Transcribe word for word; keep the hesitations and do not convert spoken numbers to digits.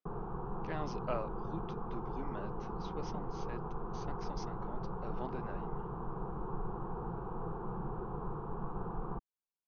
quinze A route de Brumath, soixante-sept, cinq cent cinquante à Vendenheim